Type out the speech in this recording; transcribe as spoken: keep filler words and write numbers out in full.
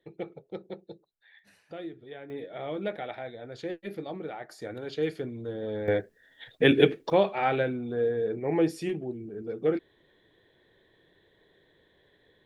طيب يعني هقول لك على حاجه، انا شايف الامر العكس. يعني انا شايف ان آه، الابقاء على ال- ان هم يسيبوا ال- الايجار